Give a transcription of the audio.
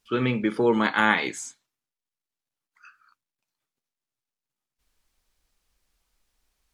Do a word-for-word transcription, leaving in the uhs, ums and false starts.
swimming before my eyes.